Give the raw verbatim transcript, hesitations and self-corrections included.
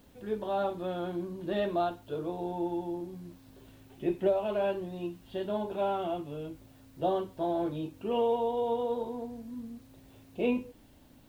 plus brave des matelots. Tu pleures la nuit, c'est donc grave, dans ton lit clos. Qui